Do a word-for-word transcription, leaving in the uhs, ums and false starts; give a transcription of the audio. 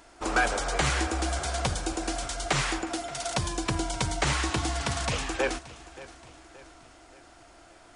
Humanity.